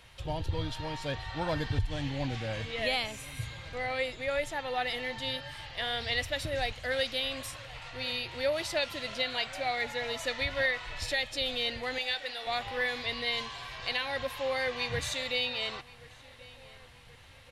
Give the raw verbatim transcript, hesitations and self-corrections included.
Responsibility this morning, say we're going to get this thing going today. Yes. yes. We're always, we always have a lot of energy, um, and especially like early games, we, we always show up to the gym like two hours early. So we were stretching and warming up in the locker room, and then an hour before we were shooting, and